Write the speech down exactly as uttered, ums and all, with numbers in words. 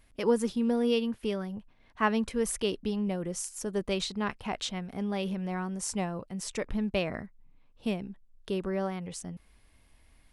It was a humiliating feeling, having to escape being noticed so that they should not catch him and lay him there on the snow and strip him bare. Him, Gabriel Anderson.